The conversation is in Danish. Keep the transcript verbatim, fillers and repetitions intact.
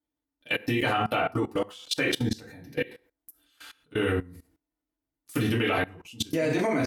at det ikke er ham, der er Blå Bloks statsministerkandidat. Øh, fordi det melder han jo sådan set. Ja, det må man